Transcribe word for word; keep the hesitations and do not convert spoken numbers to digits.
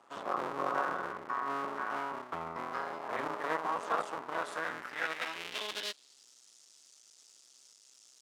Entremos a su presencia dándole